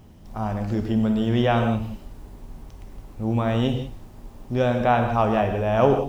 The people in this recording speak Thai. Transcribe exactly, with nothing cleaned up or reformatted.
อ่านหนังสือพิมพ์วันนี้หรือยังรู้ไหมเรื่องการข่าวใหญ่ไปแล้ว